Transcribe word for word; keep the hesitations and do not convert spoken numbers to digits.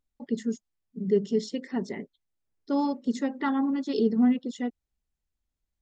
কিছু দেখে শেখা যায়। তো কিছু একটা আমার মনে হয় যে এই ধরনের কিছু